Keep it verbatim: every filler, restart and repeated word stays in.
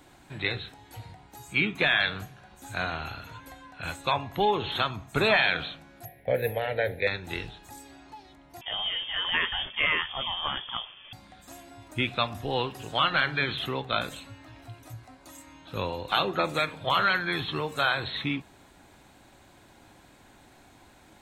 Yes, you can uh, uh, compose some prayers for the Mother Ganges. He composed one hundred slokas. So out of that one hundred slokas, he